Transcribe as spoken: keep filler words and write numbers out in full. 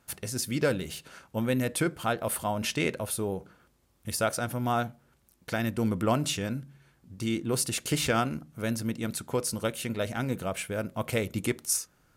Es ist widerlich. Und wenn der Typ halt auf Frauen steht, auf so, ich sag's einfach mal, kleine dumme Blondchen, die lustig kichern, wenn sie mit ihrem zu kurzen Röckchen gleich angegrapscht werden, okay, die gibt's.